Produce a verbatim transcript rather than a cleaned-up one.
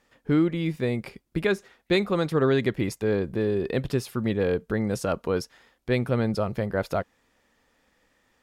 Who do you think? Because Ben Clemens wrote a really good piece. The the impetus for me to bring this up was Ben Clemens on Fangraphs dot com.